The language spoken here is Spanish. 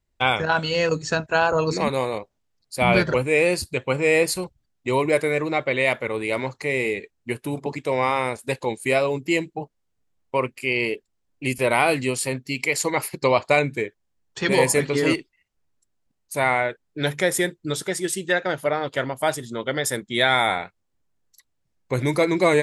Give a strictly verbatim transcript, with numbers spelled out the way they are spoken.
te Ah, da miedo quizá entrar o algo no, así. no, no. O sea, después Retro. de eso, después de eso, yo volví a tener una pelea, pero digamos que yo estuve un poquito más desconfiado un tiempo porque literal yo sentí que eso me afectó bastante. Sí, Desde ese pues, es que entonces, o sea, no es que sien- no sé que si yo sintiera que me fuera a noquear más fácil, sino que me sentía, pues nunca, nunca me había